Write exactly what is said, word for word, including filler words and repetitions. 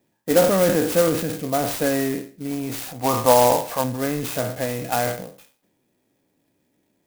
It operated services to Marseille, Nice, Bordeaux from Rennes, Champagne airports.